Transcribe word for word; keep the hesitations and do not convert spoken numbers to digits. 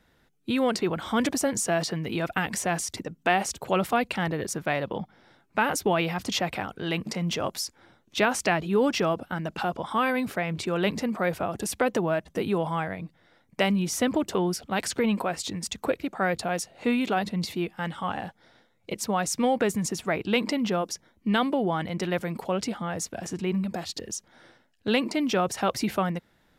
You want to be one hundred percent certain that you have access to the best qualified candidates available. That's why you have to check out LinkedIn Jobs. Just add your job and the purple hiring frame to your LinkedIn profile to spread the word that you're hiring. Then use simple tools like screening questions to quickly prioritise who you'd like to interview and hire. It's why small businesses rate LinkedIn Jobs number one in delivering quality hires versus leading competitors. LinkedIn Jobs helps you find the